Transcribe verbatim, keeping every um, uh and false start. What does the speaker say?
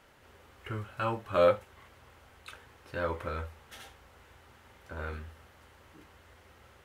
to help her, to help her um,